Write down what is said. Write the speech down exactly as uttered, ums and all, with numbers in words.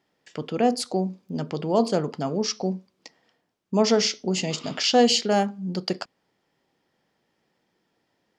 po turecku, na podłodze lub na łóżku. Możesz usiąść na krześle, dotykać